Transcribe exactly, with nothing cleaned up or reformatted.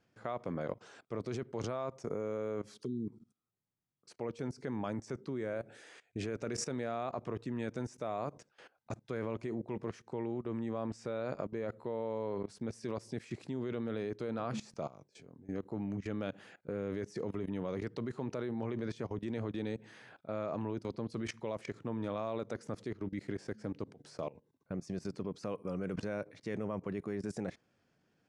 chápeme, jo. Protože pořád v tom společenském mindsetu je, že tady jsem já a proti mně je ten stát a to je velký úkol pro školu, domnívám se, aby jako jsme si vlastně všichni uvědomili, to je náš stát, že my jako můžeme věci ovlivňovat. Takže to bychom tady mohli mít ještě hodiny, hodiny a mluvit o tom, co by škola všechno měla, ale tak snad v těch hrubých rysech jsem to popsal. Já myslím, že jste to popsal velmi dobře. Ještě jednou vám poděkuji, že jste si našli